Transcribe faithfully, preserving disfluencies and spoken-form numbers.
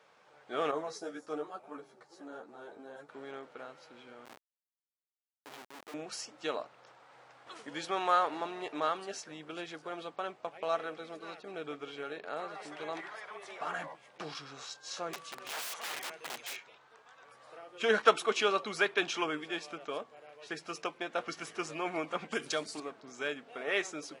Jo, no vlastně by to nemá kvalifikaci na, na, na nějakou jinou práci, že jo. To musí dělat. Když jsme má, mám, mám mě slíbili, že půjdeme za panem Papalardem, tak jsme to zatím nedodrželi a zatím to nám... Pane bože, zasajtí. Čo, jak tam skočil za tu zeď ten člověk, viděli jste to? šli sto stopně a pusťte si to znovu, on tam úplně jumpnul za tu zeď, úplně, jsem super.